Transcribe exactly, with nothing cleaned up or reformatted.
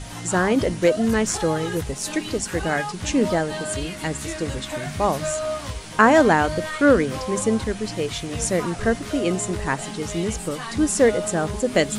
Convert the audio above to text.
Designed and written my story with the strictest regard to true delicacy, as distinguished from false. I allowed the prurient misinterpretation of certain perfectly innocent passages in this book to assert itself as offensive